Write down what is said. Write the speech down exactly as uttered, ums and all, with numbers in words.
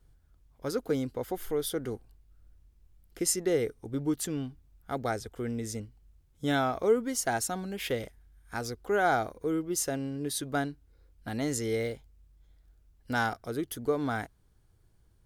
ɔdze kɔ nyimpa fofor so do kesi dɛ obi botum abɔ adzekor no dzin. Nyia ɔrebisa asɛm no hwɛ adzekor a ɔrebisa no suban na ne ndzeyɛɛ, na ɔdze to gua ma